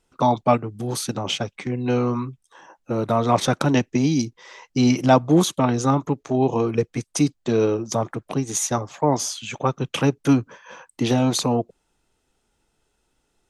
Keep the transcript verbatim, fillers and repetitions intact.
Quand on parle de bourse dans chacune, euh, dans, dans chacun des pays. Et la bourse, par exemple, pour euh, les petites euh, entreprises ici en France, je crois que très peu, déjà, elles sont